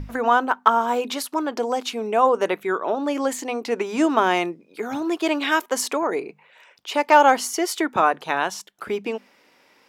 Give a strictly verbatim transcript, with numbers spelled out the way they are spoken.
Everyone, I just wanted to let you know that if you're only listening to the U-Mind, you're only getting half the story. Check out our sister podcast, Creeping